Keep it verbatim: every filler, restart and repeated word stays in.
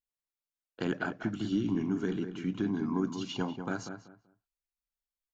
Elle a publié une nouvelle étude ne modifiant pas